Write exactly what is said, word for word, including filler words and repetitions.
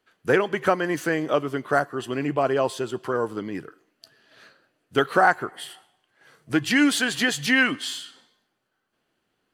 They don't become anything other than crackers when anybody else says a prayer over them either. They're crackers. The juice is just juice.